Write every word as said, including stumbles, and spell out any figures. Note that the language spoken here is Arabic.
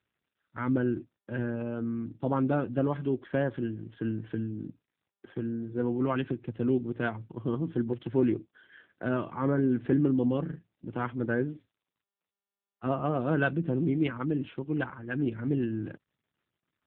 عمل طبعا ده ده لوحده كفاية في ال في ال في ال في ال زي ما بيقولوا عليه في الكتالوج بتاعه في البورتفوليو. عمل فيلم الممر بتاع أحمد عز. اه اه اه لا بيتر ميمي عامل شغل عالمي، عامل